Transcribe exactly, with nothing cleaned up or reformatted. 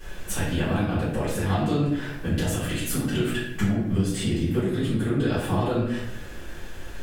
Sei dir aber an der Börse handeln, wenn das auf dich zutrifft. Du wirst hier die wirklichen Gründe erfahren,